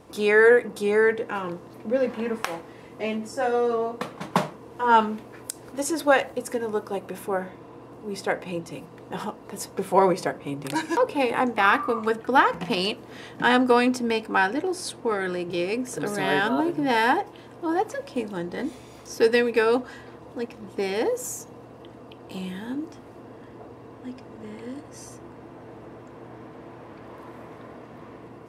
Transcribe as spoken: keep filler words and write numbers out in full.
geared, geared, um, really beautiful. And so um, this is what it's going to look like before we start painting. Oh, that's before we start painting. Okay, I'm back with black paint. I'm going to make my little swirly gigs I'm around sorry, like that. Oh, that's okay, London. So there we go, like this, and like this.